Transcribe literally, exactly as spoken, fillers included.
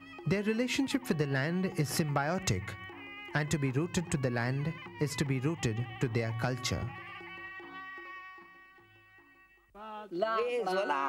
Their relationship with the land is symbiotic, and to be rooted to the land is to be rooted to their culture.